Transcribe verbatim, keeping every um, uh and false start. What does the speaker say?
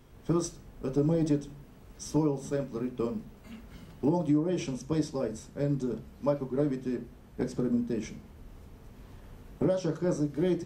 First, automated soil sample return, long duration space flights, and uh, microgravity experimentation. Russia has a great